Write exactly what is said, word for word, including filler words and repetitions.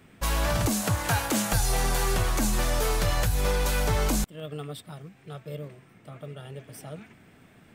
నమస్కారం, నా పేరు తోటం రాజేంద్ర ప్రసాద్.